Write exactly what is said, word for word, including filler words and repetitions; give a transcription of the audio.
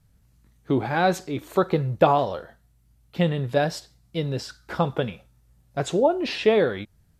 who has a frickin' dollar can invest in this company. That's one share.